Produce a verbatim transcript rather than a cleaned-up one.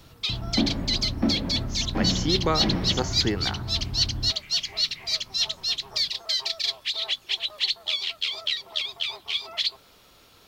Спасибо за сына.